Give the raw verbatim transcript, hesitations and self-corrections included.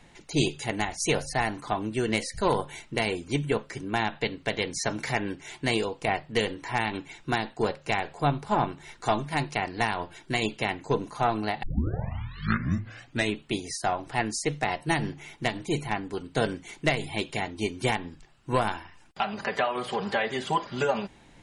ที่คณะเชี่ยวชาญของยูเนสโกได้หยิบยกขึ้นมาเป็นประเด็นสำคัญในโอกาสเดินทางมากวดกาความพร้อมของทางการลาวในการคุ้มครองและในปีสองพันสิบแปดนั้นดังที่ท่านบุญตนได้ให้การยืนยันว่าอันกระเจ้าสนใจที่สุดเรื่อง